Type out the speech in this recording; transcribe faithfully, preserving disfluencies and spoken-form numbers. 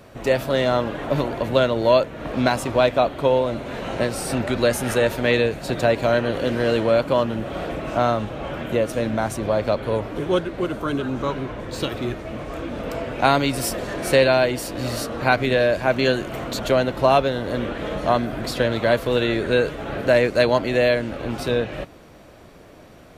Definitely, um, I've learned a lot. Massive wake-up call, and there's some good lessons there for me to, to take home and, and really work on. And um, yeah, it's been a massive wake-up call. What, what did Brendan Bolton say to you? Um, he just said uh, he's, he's happy to happy to join the club, and, and I'm extremely grateful that, he, that they they want me there and, and to.